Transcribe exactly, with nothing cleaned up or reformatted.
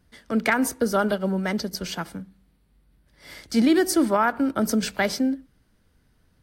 und ganz besondere Momente zu schaffen. Die Liebe zu Worten und zum Sprechen